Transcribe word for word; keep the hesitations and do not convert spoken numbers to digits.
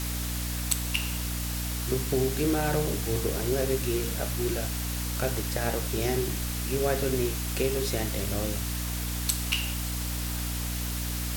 Lupur gimaro buto anywegigi abula ka gicato pien giwaco ni kelo cente loyo.